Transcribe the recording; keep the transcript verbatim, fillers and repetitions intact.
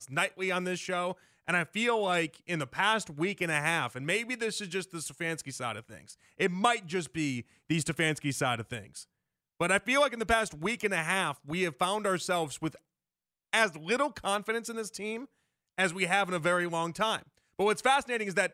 nightly on this show, and I feel like in the past week and a half, and maybe this is just the Stefanski side of things. It might just be the Stefanski side of things. But I feel like in the past week and a half, we have found ourselves with as little confidence in this team as we have in a very long time. But what's fascinating is that